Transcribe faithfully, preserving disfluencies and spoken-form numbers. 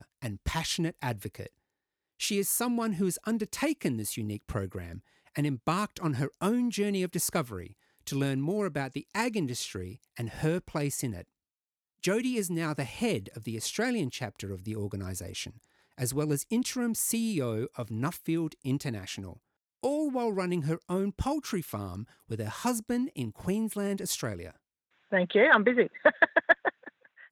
and passionate advocate. She is someone who has undertaken this unique program and embarked on her own journey of discovery to learn more about the ag industry and her place in it. Jody is now the head of the Australian chapter of the organisation, as well as interim C E O of Nuffield International, all while running her own poultry farm with her husband in Queensland, Australia. Thank you. I'm busy.